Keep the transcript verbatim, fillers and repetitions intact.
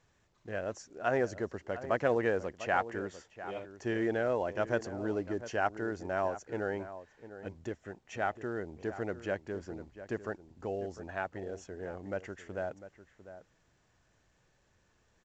Yeah, that's. I think that's a good perspective. I kind of look at it as like chapters, too. You know, like I've had some really good chapters, and now it's entering a different chapter and different objectives and different goals and happiness or you know metrics for that.